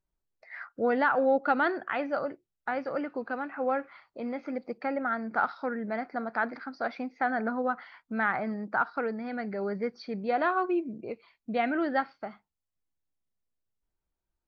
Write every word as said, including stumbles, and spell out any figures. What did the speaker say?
ولا وكمان عايزه اقول عايزه اقول لك وكمان حوار الناس اللي بتتكلم عن تاخر البنات لما تعدي ال خمسة وعشرين سنه، اللي هو مع ان تاخر ان هي ما اتجوزتش، يا لهوي بي- بيعملوا زفه.